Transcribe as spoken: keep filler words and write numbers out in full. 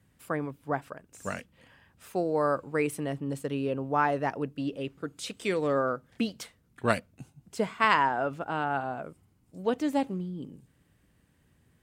frame of reference right. for race and ethnicity and why that would be a particular beat right. to have. Uh, what does that mean?